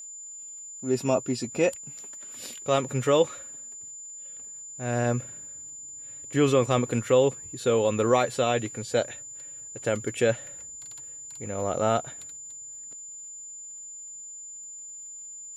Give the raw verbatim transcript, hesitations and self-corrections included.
Really smart piece of kit. Climate control. Um, dual zone climate control. So on the right side you can set a temperature, you know, like that.